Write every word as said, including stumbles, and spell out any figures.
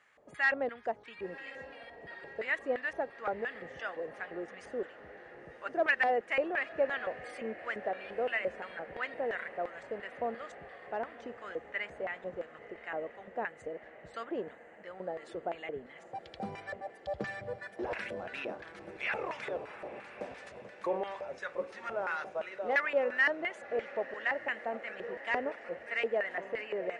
Pensarme en un castillo inglés. Lo que estoy haciendo es actuando en un show en San Luis, Missouri. Otra verdad de Taylor es que donó cincuenta mil dólares a una cuenta de recaudación de fondos para un chico de trece años diagnosticado con cáncer, sobrino de una de sus bailarinas. Larry María ¿Cómo se aproxima la salida? Larry Hernández, el popular cantante mexicano, estrella de la serie de